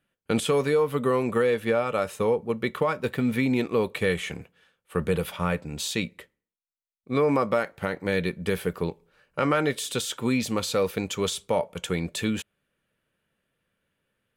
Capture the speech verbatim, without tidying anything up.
and so the overgrown graveyard, I thought, would be quite the convenient location for a bit of hide-and-seek. Though my backpack made it difficult, I managed to squeeze myself into a spot between two